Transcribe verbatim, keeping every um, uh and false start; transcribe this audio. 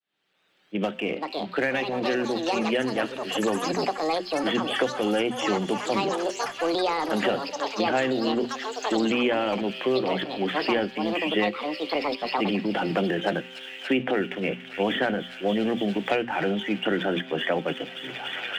이 밖에 우크라이나 경제를 돕기 위한 약 구십억 유로, 구십칠억 달러의 지원도 포함됩니다. 한편 미하일 올리야노프 러시아 주재기구 담당 대사는 트위터를 통해 러시아는 원유를 공급할 다른 수입처를 찾을 것이라고 밝혔습니다.